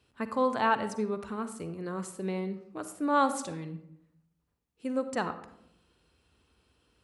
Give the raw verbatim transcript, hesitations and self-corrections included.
I called out as we were passing and asked the man, "What's the milestone?" He looked up.